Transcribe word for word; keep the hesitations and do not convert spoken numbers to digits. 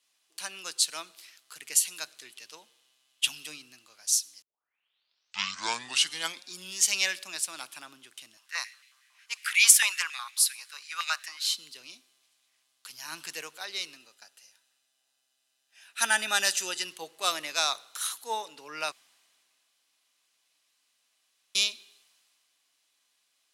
못한 것처럼 그렇게 생각될 때도 종종 있는 것 같습니다. 이러한 것이 그냥 인생애를 통해서 나타나면 좋겠는데 이 그리스도인들 마음속에도 이와 같은 심정이 그냥 그대로 깔려있는 것 같아요. 하나님 안에 주어진 복과 은혜가 크고 놀랍고